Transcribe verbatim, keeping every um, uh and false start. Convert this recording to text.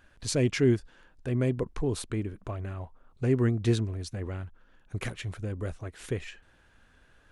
To say truth, they made but poor speed of it by now, labouring dismally as they ran, and catching for their breath like fish.